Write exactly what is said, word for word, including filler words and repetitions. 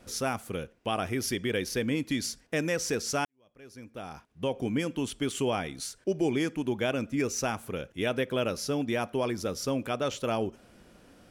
safra. Para receber as sementes, é necessário apresentar documentos pessoais, o boleto do Garantia Safra e a declaração de atualização cadastral